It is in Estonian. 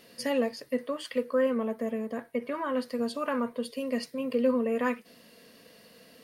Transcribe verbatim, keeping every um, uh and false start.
Selleks, et usklikku eemale tõrjuda, et jumalast ega surematust hingest mingil juhul ei räägita.